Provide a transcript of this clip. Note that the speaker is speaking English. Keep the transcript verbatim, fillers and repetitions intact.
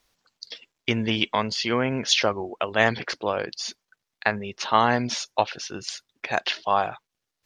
In the ensuing struggle a lamp explodes, and the "Times" offices catch fire.